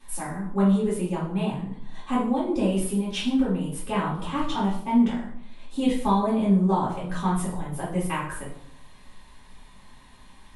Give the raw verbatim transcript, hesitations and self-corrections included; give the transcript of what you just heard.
Sir, when he was a young man, had one day seen a chambermaid's gown catch on a fender. He had fallen in love in consequence of this accident.